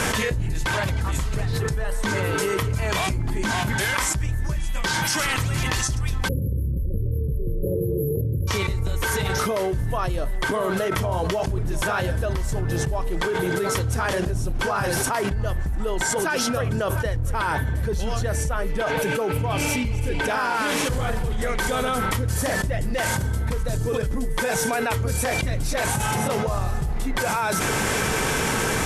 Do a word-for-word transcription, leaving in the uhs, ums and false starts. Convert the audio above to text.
Kid is predicate. That's your best man, yeah, your M V P. Speak wisdom, translate in the street. Cold fire, burn napalm, walk with desire. Fellow soldiers walking with me, links are tighter than supplies. Tighten up, little soldier, straighten up that tie. Cause you just signed up to go cross seas to die. Here's your rifle, young gunner, protect that neck. Cause that bulletproof vest might not protect that chest. So uh, keep your eyes